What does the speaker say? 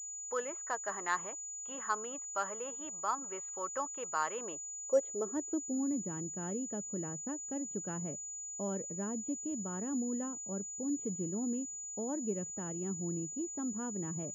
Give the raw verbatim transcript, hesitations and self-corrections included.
Police का कहना है कि हमीद पहले ही बम विस्फोटों के बारे में कुछ महत्वपूर्ण जानकारी का खुलासा कर चुका है और राज्य के बारामूला और पुंछ जिलों में और गिरफ्तारियां होने की संभावना है।